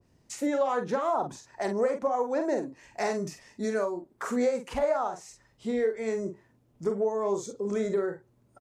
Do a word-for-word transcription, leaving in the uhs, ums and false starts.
steal our jobs and rape our women and, you know, create chaos here in the world's leader